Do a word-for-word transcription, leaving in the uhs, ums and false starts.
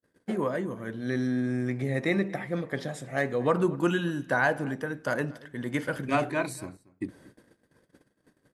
ايوه ايوه، الجهتين التحكيم ما كانش احسن حاجه، وبرده الجول التعادل اللي تالت بتاع انتر اللي جه في اخر ده دقيقه. كارثه.